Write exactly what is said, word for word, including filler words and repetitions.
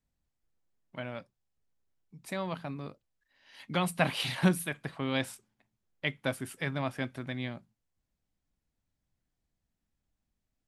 Bueno, sigamos bajando. Gunstar Heroes, este juego es éxtasis, es demasiado entretenido.